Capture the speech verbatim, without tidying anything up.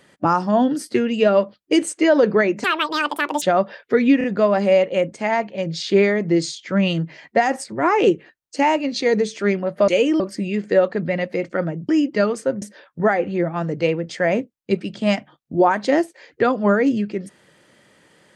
my home studio. It's still a great time right now at the top of the show for you to go ahead and tag and share this stream. That's right. Tag and share the stream with folks who you feel could benefit from a daily dose of right here on The Day with Trey. If you can't watch us, don't worry. You can